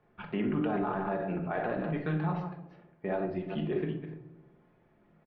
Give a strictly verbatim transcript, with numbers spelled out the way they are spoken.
Nachdem du deine Einheiten weiterentwickelt hast, werden sie viel effektiver.